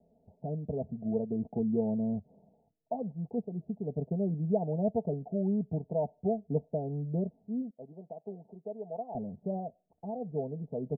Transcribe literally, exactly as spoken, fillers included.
sempre la figura del coglione. Oggi questo è difficile perché noi viviamo un'epoca in cui purtroppo l'offendersi è diventato un criterio morale, cioè ha ragione di solito